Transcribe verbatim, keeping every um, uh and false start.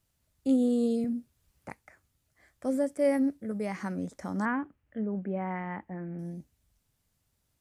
I tak. Poza tym lubię Hamiltona, lubię um,